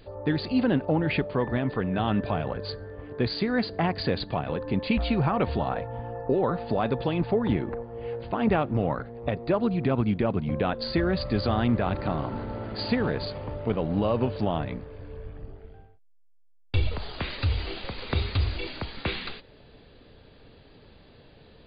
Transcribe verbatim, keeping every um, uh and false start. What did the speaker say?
There's even an ownership program for non-pilots. The Cirrus Access Pilot can teach you how to fly or fly the plane for you. Find out more at w w w dot cirrus design dot com. Cirrus, for the love of flying.